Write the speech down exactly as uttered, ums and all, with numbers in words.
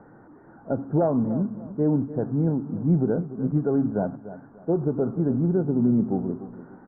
Actualment té uns set mil llibres digitalitzats, tots a partir de llibres de domini públic.